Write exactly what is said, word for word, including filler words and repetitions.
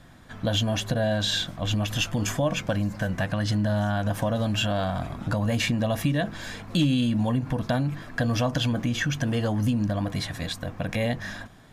les nostres, els nostres punts forts per intentar que la gent de, de fora doncs, eh, gaudeixin de la fira, i molt important que nosaltres mateixos també gaudim de la mateixa festa, perquè